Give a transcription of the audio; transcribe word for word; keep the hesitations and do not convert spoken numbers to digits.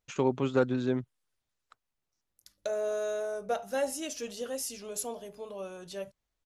Je te repose la deuxième. Euh, bah, vas-y et je te dirai si je me sens de répondre euh, direct.